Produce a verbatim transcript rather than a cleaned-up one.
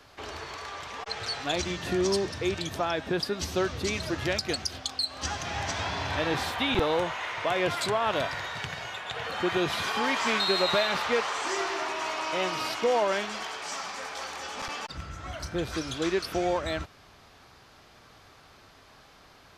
ninety-two eighty-five Pistons, thirteen for Jenkins. And a steal by Estrada. To the streaking to the basket and scoring. Pistons lead it four and